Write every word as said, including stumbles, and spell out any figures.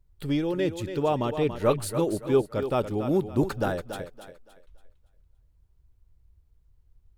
તસવીરોને જીતવા માટે ડ્રગ્સનો ઉપયોગ કરતા જોવું દુઃખદાયક છે.